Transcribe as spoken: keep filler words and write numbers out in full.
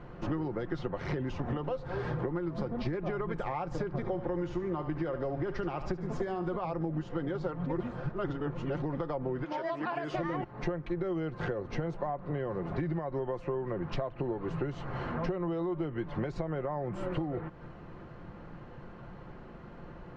Ვლობა ეკისრება ხელისუფლებას, რომელსაც ჯერჯერობით არც ერთი კომპრომისული ნაბიჯი არ გაუგია, ჩვენ არც ერთი წინააღმდება არ მოგვისმენია საერთოდ. ნახეთ და გამოვიდეთ შეფასებული. ჩვენ კიდევ ერთხელ ჩვენს პარტნიორებს დიდ მადლობას ვეუბნებით ჩართულობისთვის. ჩვენ ველოდებით მესამე რაუნდს თუ